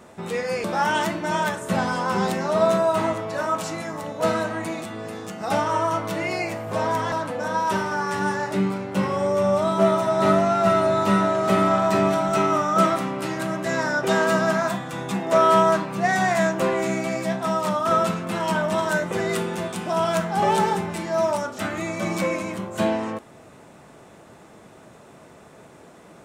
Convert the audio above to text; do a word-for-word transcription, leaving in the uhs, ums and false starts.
Stay by my side, oh, don't you worry, I'll be fine by. Oh, you never wanted me, oh, I wasn't part of your dreams.